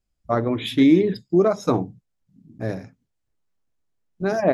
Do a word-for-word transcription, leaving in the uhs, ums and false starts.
Pagam X por ação. É. Né?